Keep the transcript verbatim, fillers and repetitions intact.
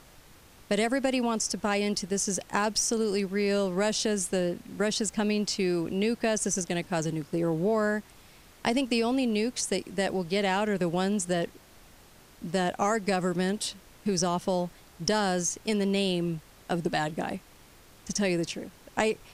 But everybody wants to buy into this is absolutely real. Russia's the Russia's coming to nuke us. This is going to cause a nuclear war. I think the only nukes that, that will get out are the ones that that our government, who's awful, does in the name of the bad guy, to tell you the truth. I